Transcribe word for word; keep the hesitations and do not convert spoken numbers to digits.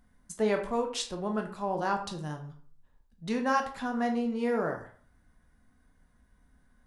As they approached, the woman called out to them, "Do not come any nearer."